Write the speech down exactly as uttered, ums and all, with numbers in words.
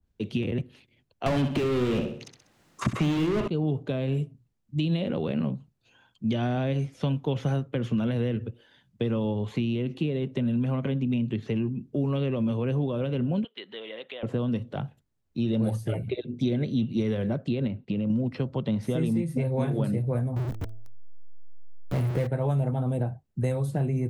que quiere. Aunque si lo que busca es dinero, bueno, ya es- son cosas personales de él. Pe- Pero si él quiere tener mejor rendimiento y ser uno de los mejores jugadores del mundo, te- debería de quedarse donde está y Pues demostrar sí. que él tiene, y, y de verdad tiene, tiene mucho potencial Sí, y muy, sí, sí es muy bueno, sí es bueno. bueno. Este, pero bueno, hermano, mira, debo salir.